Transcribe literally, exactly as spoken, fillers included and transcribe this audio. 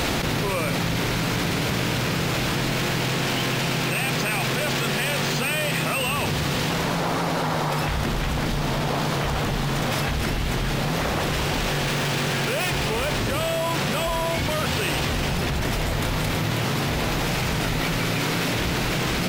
foot. That's how Piston Heads say hello. Bigfoot shows no mercy.